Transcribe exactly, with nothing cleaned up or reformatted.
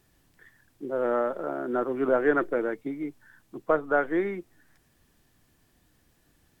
د ناروغي د هغې نه پیدا کېږي. نو پس د هغې